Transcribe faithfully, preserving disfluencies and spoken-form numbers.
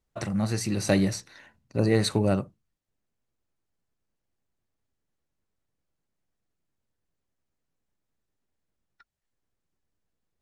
No sé si los hayas, los hayas jugado.